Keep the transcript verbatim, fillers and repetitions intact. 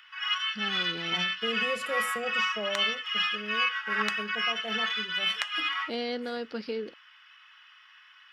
Ai, ai. Tem dias que eu sento e choro, porque eu não tenho tanta alternativa. É, não, é porque